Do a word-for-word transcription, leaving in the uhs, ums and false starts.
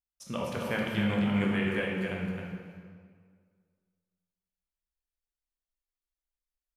auf der Fernbedienung angemeldet werden können.